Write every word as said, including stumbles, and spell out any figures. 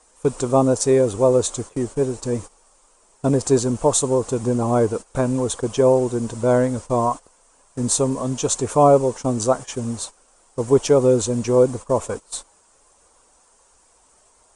for to vanity as well as to cupidity, and it is impossible to deny that Penn was cajoled into bearing a part in some unjustifiable transactions of which others enjoyed the profits.